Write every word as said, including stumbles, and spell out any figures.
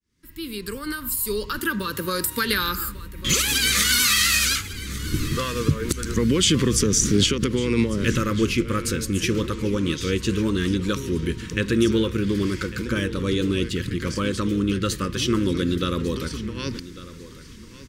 эф пи ви-дронов все отрабатывают в полях. Да, да, да. Рабочий процесс, ничего такого немає. Это рабочий процесс, ничего такого нету. Эти дроны, они для хобби. Это не было придумано как какая-то военная техника, поэтому у них достаточно много недоработок.